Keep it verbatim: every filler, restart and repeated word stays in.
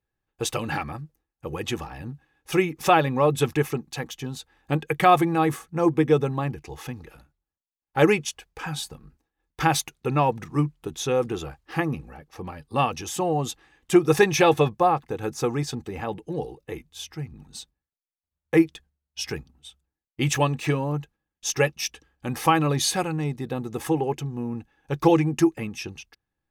A stone hammer, a wedge of iron, three filing rods of different textures, and a carving knife no bigger than my little finger. I reached past them, past the knobbed root that served as a hanging rack for my larger saws, to the thin shelf of bark that had so recently held all eight strings. Eight strings, each one cured, stretched, and finally serenaded under the full autumn moon, according to ancient.